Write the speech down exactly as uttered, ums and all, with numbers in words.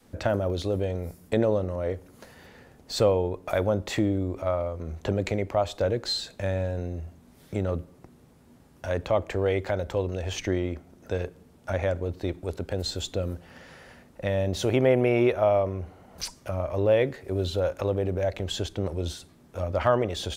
At the time I was living in Illinois, so I went to um, to McKinney Prosthetics, and you know, I talked to Ray, kind of told him the history that I had with the with the pin system, and so he made me um, uh, a leg. It was an elevated vacuum system. It was uh, the Harmony system.